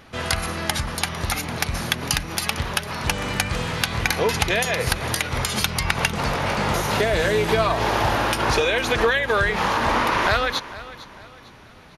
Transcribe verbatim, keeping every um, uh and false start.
Okay. Okay, there you go. So there's the Gravery. Alex.